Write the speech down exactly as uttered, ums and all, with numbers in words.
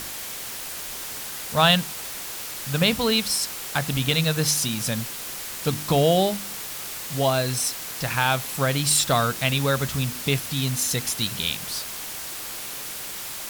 Ryan, the Maple Leafs at the beginning of this season, the goal was to have Freddie start anywhere between fifty and sixty games.